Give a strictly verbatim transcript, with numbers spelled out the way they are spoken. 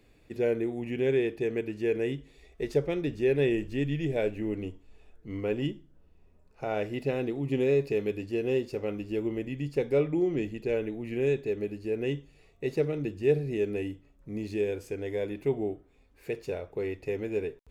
hitande ujunere e temedde jeenayyi e capanɗe jeenayyi e jeeɗiɗi ha joni. Mali ha hitande ujunere e temedde jeenayyi e capanɗe jeegom e ɗiɗi, caggal ɗum e hitande ujunere e temedde jeenayyi e capanɗe jeetati e nayyi. Niger, Sénégal e Togo fecca koye temedere